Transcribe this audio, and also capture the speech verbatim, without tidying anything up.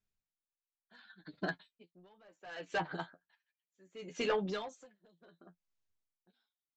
Bon, bah, ça ça c'est c'est c'est l'ambiance.